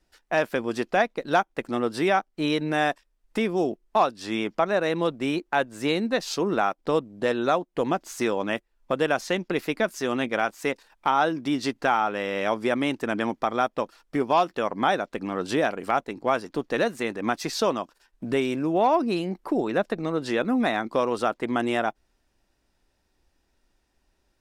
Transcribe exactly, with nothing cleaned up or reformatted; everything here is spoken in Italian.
F V G Tech, la tecnologia in tivù. Oggi parleremo di aziende sul lato dell'automazione o della semplificazione grazie al digitale. Ovviamente ne abbiamo parlato più volte, ormai la tecnologia è arrivata in quasi tutte le aziende, ma ci sono dei luoghi in cui la tecnologia non è ancora usata in maniera